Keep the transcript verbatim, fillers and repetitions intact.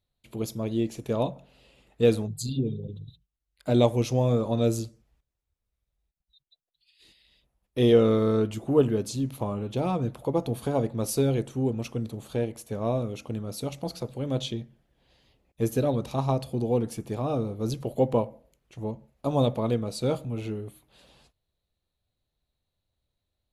qui pourraient se marier, et cetera. Et elles ont dit, euh, elle l'a rejoint euh, en Asie. Et euh, du coup, elle lui a dit, enfin, elle a dit, ah, mais pourquoi pas ton frère avec ma sœur et tout, moi je connais ton frère, et cetera euh, Je connais ma sœur, je pense que ça pourrait matcher. Et c'était là en mode, haha, trop drôle, et cetera euh, Vas-y, pourquoi pas, tu vois. Elle m'en a parlé, ma sœur, moi je...